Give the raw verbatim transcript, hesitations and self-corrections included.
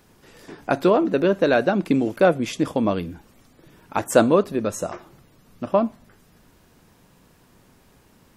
התורה מדברת על האדם כמורכב משני חומרים, עצמות ובשר, נכון?